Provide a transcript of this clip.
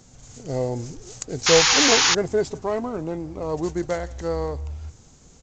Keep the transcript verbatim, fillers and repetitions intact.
Um, and so anyway, we're going to finish the primer, and then uh, we'll be back uh,